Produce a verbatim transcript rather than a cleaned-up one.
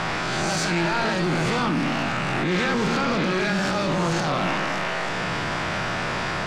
la sanidad, la educación. Me hubiera gustado que lo hubieran dejado como estaba.